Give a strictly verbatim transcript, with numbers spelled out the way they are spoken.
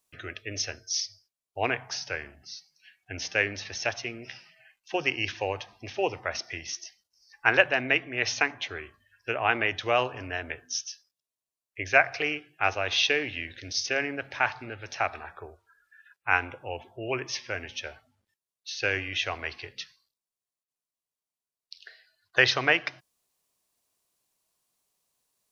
fragrant incense, onyx stones, and stones for setting, for the ephod, and for the breastpiece, and let them make me a sanctuary, that I may dwell in their midst. Exactly as I show you concerning the pattern of the tabernacle, and of all its furniture, so you shall make it. They shall make